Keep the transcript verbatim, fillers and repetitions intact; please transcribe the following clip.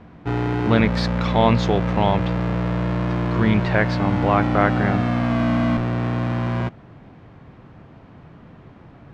Linux console prompt. Green text on black background.